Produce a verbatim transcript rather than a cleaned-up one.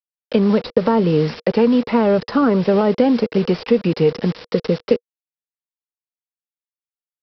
in which the values at any pair of times are identically distributed and statistic